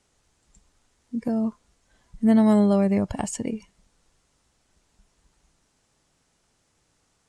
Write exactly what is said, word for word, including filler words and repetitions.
Go. And then I'm going to lower the opacity.